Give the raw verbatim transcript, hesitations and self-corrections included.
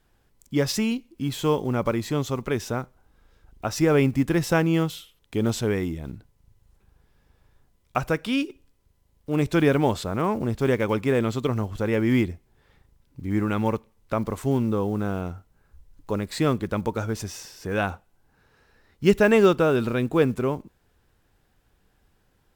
Y así hizo una aparición sorpresa. Hacía veintitrés años que no se veían. Hasta aquí, una historia hermosa, ¿no? Una historia que a cualquiera de nosotros nos gustaría vivir. Vivir un amor tan profundo, una conexión que tan pocas veces se da. Y esta anécdota del reencuentro